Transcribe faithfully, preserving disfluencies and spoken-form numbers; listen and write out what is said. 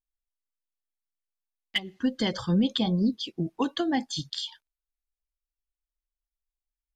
Elle peut être mécanique ou automatique.